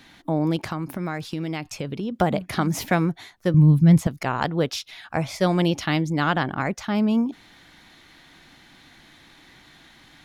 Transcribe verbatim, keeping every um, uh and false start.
only come from our human activity, but it comes from the movements of God, which are so many times not on our timing.